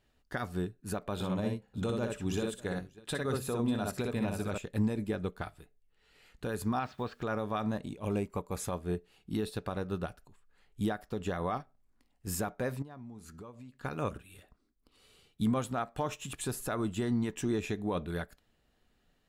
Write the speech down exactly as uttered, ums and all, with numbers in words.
kawy zaparzonej dodać łyżeczkę czegoś, co u mnie na sklepie nazywa się energia do kawy. To jest masło sklarowane i olej kokosowy i jeszcze parę dodatków. Jak to działa? Zapewnia mózgowi kalorie. I można pościć przez cały dzień, nie czuje się głodu. Jak